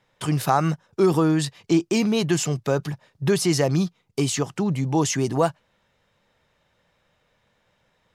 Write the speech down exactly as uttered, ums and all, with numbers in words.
être une femme heureuse et aimée de son peuple, de ses amis et surtout du beau Suédois.